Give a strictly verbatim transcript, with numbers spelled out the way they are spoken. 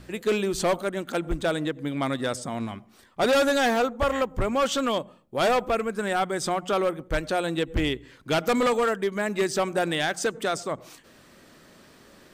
Medical leave సౌకర్యం కల్పించాలని చెప్పి మీకు మనం చేస్తూ ఉన్నాం. అదేవిధంగా హెల్పర్ల ప్రమోషను వయో పరిమితిని యాభై సంవత్సరాల వరకు పెంచాలని చెప్పి గతంలో కూడా డిమాండ్ చేసాం, దాన్ని యాక్సెప్ట్ చేస్తాం.